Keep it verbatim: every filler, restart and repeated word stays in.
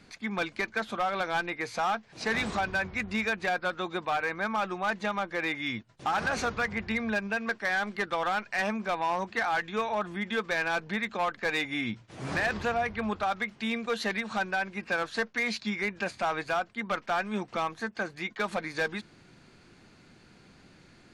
की मलकियत का सुराग लगाने के साथ शरीफ खानदान की दीगर जायदादों के बारे में मालूमात जमा करेगी। आला सतह की टीम लंदन में क़याम के दौरान अहम गवाहों के ऑडियो और वीडियो बयानात भी रिकॉर्ड करेगी। नैब ज़राए के मुताबिक टीम को शरीफ खानदान की तरफ से पेश की गई दस्तावेजात की बरतानवी हुक्काम से तस्दीक का फरीजा भी